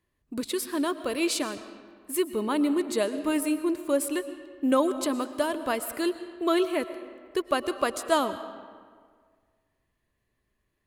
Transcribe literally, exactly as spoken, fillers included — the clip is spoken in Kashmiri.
بہٕ چھس ہنا پریشان ز بہٕ ما نمہٕ جلد بٲزی ہنٛد فٲصلہٕ نوٚو چمکدار بایسیکل مٔلۍ ہیتھ تہٕ پتہٕ پچھتاوٕ۔